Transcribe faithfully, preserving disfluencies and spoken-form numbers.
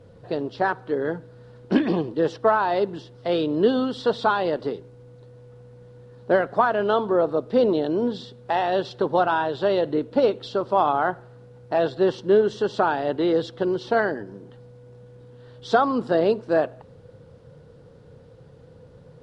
Second chapter describes a new society. There are quite a number of opinions as to what Isaiah depicts so far as this new society is concerned. Some think that